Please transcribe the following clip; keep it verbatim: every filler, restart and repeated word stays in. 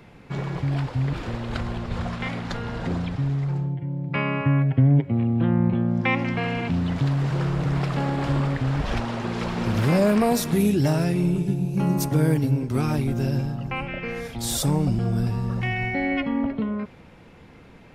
There must be lights burning bright there somewhere.